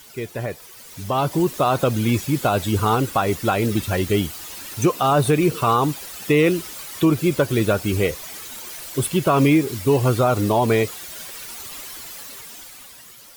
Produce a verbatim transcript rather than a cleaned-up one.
کے تحت باکو تا تبلیسی تاجیحان پائپ لائن بچھائی گئی جو آذری خام تیل ترکی تک لے جاتی ہے۔ اس کی تعمیر دو ہزار نو میں